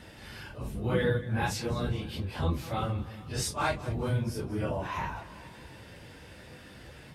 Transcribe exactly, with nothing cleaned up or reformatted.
of where masculinity can come from, despite the wounds that we all have.